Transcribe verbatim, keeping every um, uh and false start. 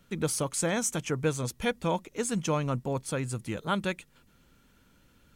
The success that Your Business Pep Talk is enjoying on both sides of the Atlantic,